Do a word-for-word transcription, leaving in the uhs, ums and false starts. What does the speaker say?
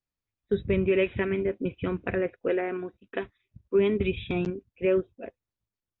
Suspendió el examen de admisión para la Escuela de Música Friedrichshain-Kreuzberg.